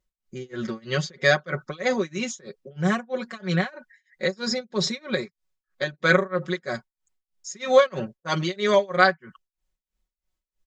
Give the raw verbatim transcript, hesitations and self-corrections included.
Y el dueño se queda perplejo y dice, ¿un árbol caminar? Eso es imposible. El perro replica, sí, bueno, también iba borracho.